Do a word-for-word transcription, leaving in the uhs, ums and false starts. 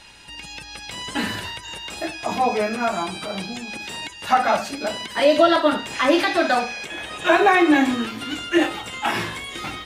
हो गया ना, आराम करूँ, थका सी लग। ये गोला कौन? आही का तो दो। नहीं नहीं